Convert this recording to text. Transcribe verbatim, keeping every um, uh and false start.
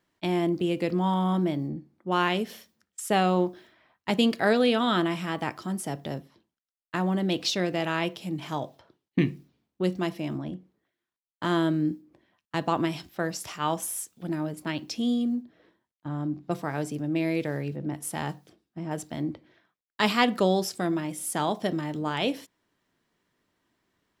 and be a good mom and wife. So I think early on, I had that concept of, I want to make sure that I can help hmm. with my family. Um, I bought my first house when I was nineteen, um, before I was even married or even met Seth, my husband. I had goals for myself and my life.